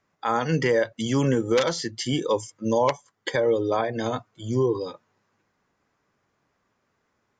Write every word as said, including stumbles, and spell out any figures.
an der University of North Carolina Jura.